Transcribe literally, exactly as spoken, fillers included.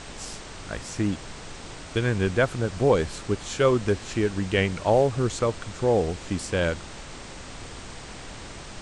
I see. Then in a definite voice, which showed that she had regained all her self-control, she said,